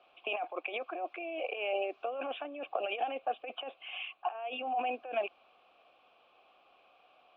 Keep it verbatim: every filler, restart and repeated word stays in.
Cristina, porque yo creo que eh, todos los años cuando llegan estas fechas hay un momento en el